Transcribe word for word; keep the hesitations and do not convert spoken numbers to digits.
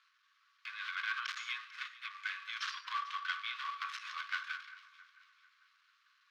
En el verano siguiente emprendió su corto camino hacia la cátedra.